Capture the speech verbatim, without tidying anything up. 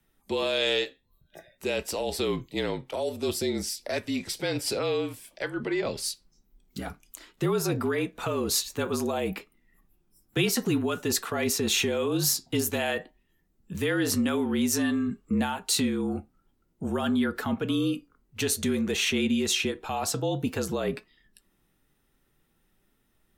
but that's also, you know, all of those things at the expense of everybody else. Yeah. There was a great post that was like, basically what this crisis shows is that there is no reason not to run your company just doing the shadiest shit possible, because like